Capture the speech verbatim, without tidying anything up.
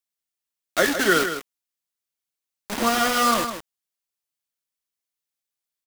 Are you serious? Wow.